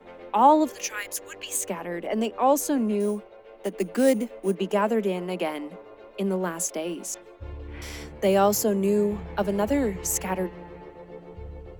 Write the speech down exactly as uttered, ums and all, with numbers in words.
all of the tribes would be scattered, and they also knew that the good would be gathered in again in the last days. They also knew of another scattered